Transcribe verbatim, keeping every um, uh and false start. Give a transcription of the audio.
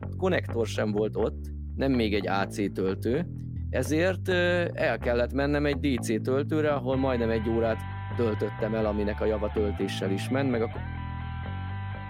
konnektor sem volt ott, nem még egy á cé töltő, ezért el kellett mennem egy dé cé töltőre, ahol majdnem egy órát töltöttem el, aminek a java töltéssel is ment, meg a